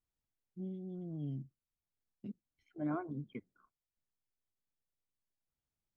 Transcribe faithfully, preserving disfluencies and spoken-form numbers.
嗯，诶，能让理解。